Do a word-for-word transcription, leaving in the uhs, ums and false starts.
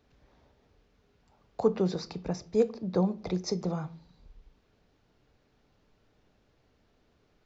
кутузовский проспект дом тридцать два